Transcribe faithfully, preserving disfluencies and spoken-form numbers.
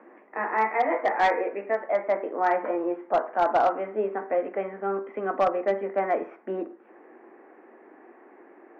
I, I like the R eight because aesthetic-wise and it's sports car, but obviously it's not practical in Singapore because you can like speed.